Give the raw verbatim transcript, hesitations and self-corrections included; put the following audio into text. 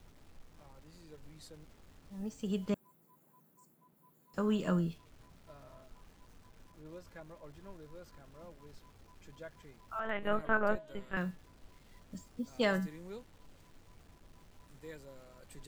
Uh, this is a recent. نفسي جدا قوي قوي. Uh, reverse camera, original reverse camera with trajectory. اه لا لو طلعت فاهم. بس نفسي قوي. Steering wheel. There's a